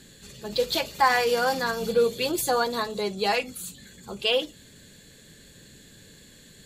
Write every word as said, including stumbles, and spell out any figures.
Mag-check tayo ng grouping sa one hundred yards. Okay?